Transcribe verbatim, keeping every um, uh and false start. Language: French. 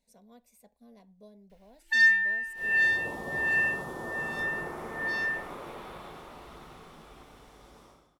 faut savoir que ça prend la bonne brosse, une brosse qui